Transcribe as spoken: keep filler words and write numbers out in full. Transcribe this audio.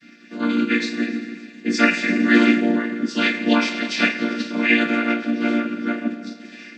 Um, it's, it's actually really boring. It's like watching a checklist. Oh yeah, that happens, that happens, that happens.